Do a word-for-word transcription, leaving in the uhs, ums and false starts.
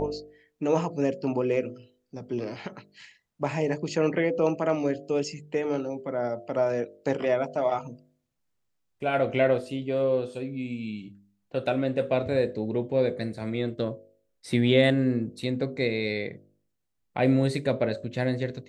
no vas a ponerte un bolero, la plena. Vas a ir a escuchar un reggaetón para mover todo el sistema, ¿no? Para, para perrear hasta abajo. Claro, claro, sí, yo soy totalmente parte de tu grupo de pensamiento. Si bien siento que hay música para escuchar en cierto